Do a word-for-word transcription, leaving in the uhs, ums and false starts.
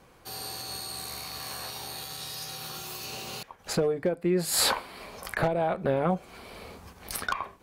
So we've got these cut out now.